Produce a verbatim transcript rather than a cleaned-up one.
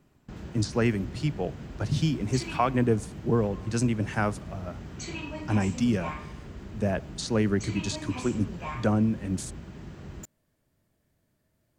enslaving people, but he, in his cognitive world, he doesn't even have uh, an idea that slavery could be just completely done and